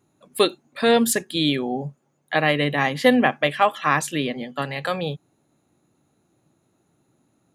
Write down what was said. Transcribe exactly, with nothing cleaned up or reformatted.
ฝึกเพิ่มสกิลอะไรใด ๆ เช่น แบบไปเข้าคลาสเรียน อย่างตอนเนี้ยก็มี